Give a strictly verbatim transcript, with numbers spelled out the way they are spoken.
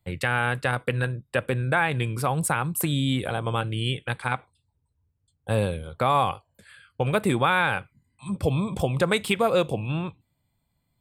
จะจะเป็นจะเป็นได้หนึ่ง สอง สาม สี่อะไรประมาณนี้นะครับเออก็ผมก็ถือว่าผมผมจะไม่คิดว่าเออผม